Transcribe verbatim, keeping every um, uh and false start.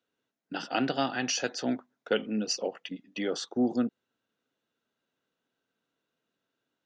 Nach anderer Einschätzung könnten es auch die Dioskuren